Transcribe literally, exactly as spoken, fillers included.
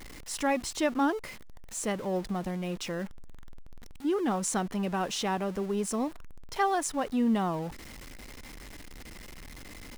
"Striped Chipmunk," said Old Mother Nature, "you know something about Shadow the Weasel. Tell us what you know."